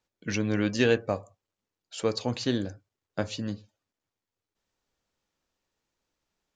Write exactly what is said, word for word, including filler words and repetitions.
Je ne le dirai pas. Sois tranquille, Infini.